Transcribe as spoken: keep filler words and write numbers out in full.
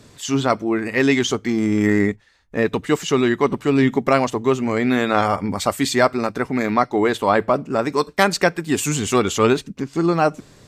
Σούζα που έλεγες ότι ε, το πιο φυσιολογικό, το πιο λογικό πράγμα στον κόσμο είναι να μας αφήσει η Apple να τρέχουμε macOS στο iPad. Δηλαδή, όταν κάνεις κάτι τέτοιες σούζες ώρες ώρες, θέλω να